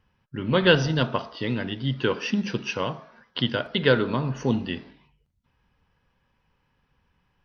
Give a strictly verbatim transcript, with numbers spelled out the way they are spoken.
Le magazine appartient à l'éditeur Shinchōsha, qui l'a également fondé.